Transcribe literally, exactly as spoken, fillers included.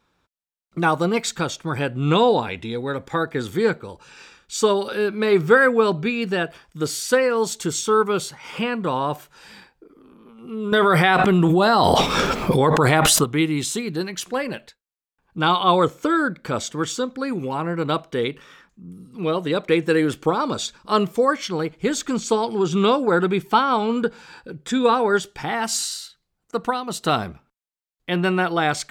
Now, the next customer had no idea where to park his vehicle, so it may very well be that the sales to service handoff never happened well, or perhaps the B D C didn't explain it. Now, our third customer simply wanted an update, well, the update that he was promised. Unfortunately, his consultant was nowhere to be found two hours past the promised time. And then that last